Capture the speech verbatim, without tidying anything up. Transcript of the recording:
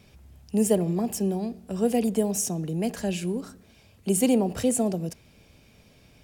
Nous allons maintenant revalider ensemble et mettre à jour les éléments présents dans votre